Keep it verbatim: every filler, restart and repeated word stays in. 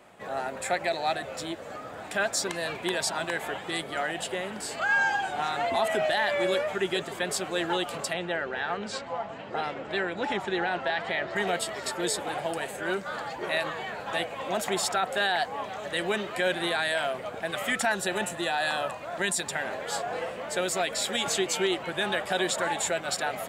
Um, Truck got a lot of deep cuts and then beat us under for big yardage gains. Um, off the bat, we looked pretty good defensively, really contained their arounds. Um, they were looking for the around backhand pretty much exclusively the whole way through. And they, once we stopped that, they wouldn't go to the I O. And the few times they went to the I O were instant turnovers. So it was like sweet, sweet, sweet, but then their cutters started shredding us down.